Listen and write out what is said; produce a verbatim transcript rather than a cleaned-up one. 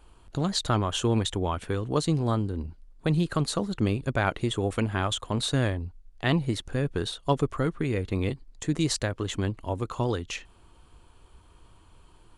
The last time I saw Mister Whitefield was in London, when he consulted me about his orphan house concern, and his purpose of appropriating it to the establishment of a college.